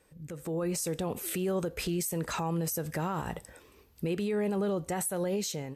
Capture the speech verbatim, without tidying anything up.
the voice or don't feel the peace and calmness of God. Maybe you're in a little desolation.